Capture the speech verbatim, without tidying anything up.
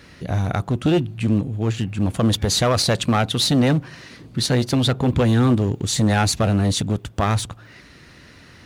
A, a cultura de, hoje, de uma forma especial, a sétima arte é o cinema. Por isso aí estamos acompanhando o cineasta paranaense Guto Pasco,